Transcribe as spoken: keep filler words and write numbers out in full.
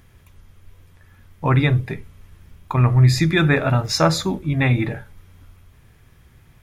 Oriente, con los municipios de Aranzazu y Neira.